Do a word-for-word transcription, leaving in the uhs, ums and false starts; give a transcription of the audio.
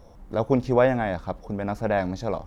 แล้วคุณคิดว่ายังไงอะครับคุณเป็นนักแสดงไม่ใช่หรอ